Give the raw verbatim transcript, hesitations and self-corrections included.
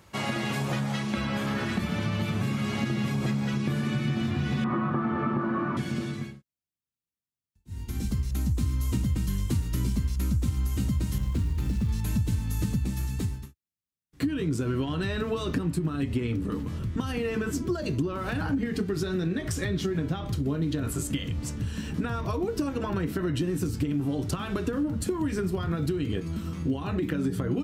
Greetings everyone and welcome to my game room. My name is Bladler and I'm here to present the next entry in the top twenty Genesis games. Now, I would talk about my favorite Genesis game of all time, but there are two reasons why I'm not doing it. One, because if I would